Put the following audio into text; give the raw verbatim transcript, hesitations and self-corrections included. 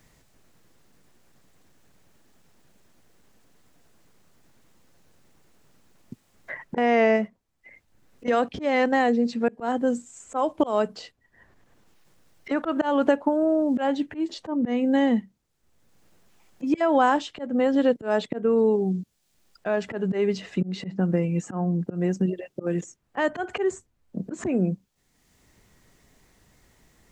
É, pior que é, né? A gente vai guarda só o plot. E o Clube da Luta é com o Brad Pitt também, né? E eu acho que é do mesmo diretor, eu acho que é do. Eu acho que é do David Fincher também, e são do mesmo diretores. É, tanto que eles, assim,